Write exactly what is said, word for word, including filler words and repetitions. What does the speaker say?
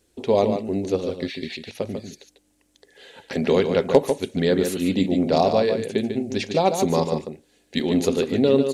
Autoren unserer Geschichte vermisst. Ein deutender Kopf wird mehr Befriedigung dabei empfinden, sich klarzumachen, wie unsere inneren